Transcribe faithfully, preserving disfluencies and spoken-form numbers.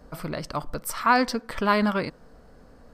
vielleicht auch bezahlte, kleinere